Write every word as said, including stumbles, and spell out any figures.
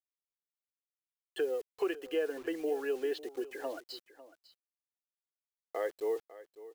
to put it together and be more realistic with your hunts. All right, Tori. All right, Tori.